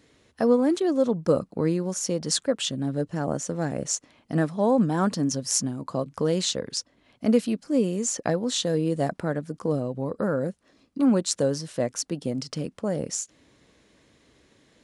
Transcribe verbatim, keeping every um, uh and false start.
I will lend you a little book where you will see a description of a palace of ice and of whole mountains of snow called glaciers, and if you please, I will show you that part of the globe or earth in which those effects begin to take place.